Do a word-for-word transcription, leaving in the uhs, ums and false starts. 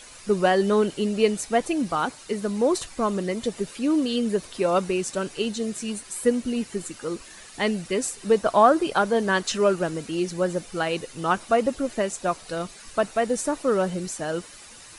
The well-known Indian sweating bath is the most prominent of the few means of cure based on agencies simply physical, and this, with all the other natural remedies, was applied not by the professed doctor but by the sufferer himself.